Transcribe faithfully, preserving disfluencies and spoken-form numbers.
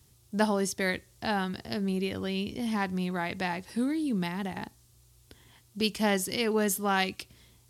the Holy Spirit um, immediately had me write back, who are you mad at? Because it was like,